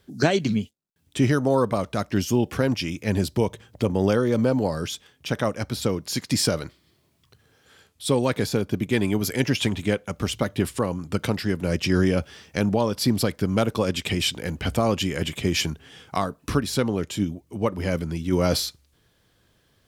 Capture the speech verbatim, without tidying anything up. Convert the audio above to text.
guide me. To hear more about Doctor Zul Premji and his book, The Malaria Memoirs, check out episode sixty-seven. So like I said at the beginning, it was interesting to get a perspective from the country of Nigeria. And while it seems like the medical education and pathology education are pretty similar to what we have in the U S,